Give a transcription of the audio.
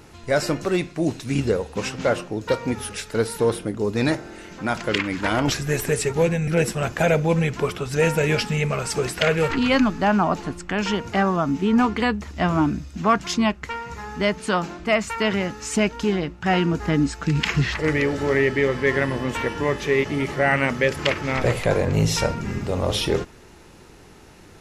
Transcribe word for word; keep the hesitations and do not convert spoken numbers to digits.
Ja sam prvi put video košarkašku utakmicu četrdeset osme godine na Kalemegdanu. šezdeset treće godine igrali smo na Karaburmi, pošto Zvezda još nije imala svoj stadion. I jednog dana otac kaže, evo vam vinograd, evo vam voćnjak, deco, testere, sekire, pravimo tenisko igrište. Prvi ugovor je bio dve gramofonske ploče i hrana besplatna. Pekare nisam donosio.